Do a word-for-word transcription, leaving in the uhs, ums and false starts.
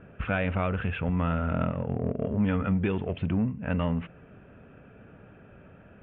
vrij eenvoudig is om, uh, om je een beeld op te doen. En dan